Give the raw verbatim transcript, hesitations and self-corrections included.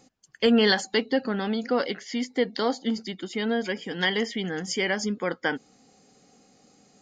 En el aspecto económico existe dos instituciones regionales financieras importantes.